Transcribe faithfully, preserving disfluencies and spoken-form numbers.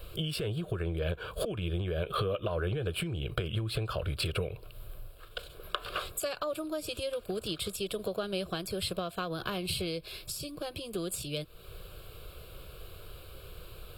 一线医护人员、护理人员和老人院的居民被优先考虑接种。在澳中关系跌入谷底之际，中国官媒《环球时报》发文暗示，新冠病毒起源